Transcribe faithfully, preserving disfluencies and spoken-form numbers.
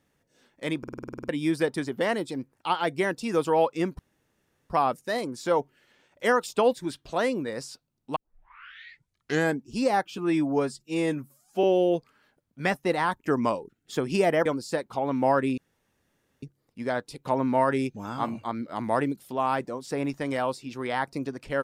Anybody use that to his advantage, and I, I guarantee those are all improv things. So Eric Stoltz was playing this, and he actually was in full method actor mode. So he had everybody on the set call him Marty. You got to call him Marty. Wow. I'm, I'm, I'm Marty McFly. Don't say anything else. He's reacting to the character.